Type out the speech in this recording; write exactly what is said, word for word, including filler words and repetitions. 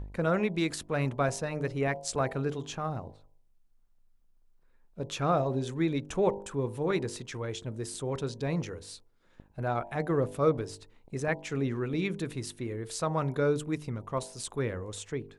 can only be explained by saying that he acts like a little child. A child is really taught to avoid a situation of this sort as dangerous, and our agoraphobist is actually relieved of his fear if someone goes with him across the square or street.